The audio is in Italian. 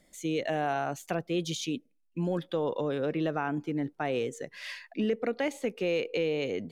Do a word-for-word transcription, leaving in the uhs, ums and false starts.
sì, uh, strategici molto uh, rilevanti nel paese. Le proteste che eh,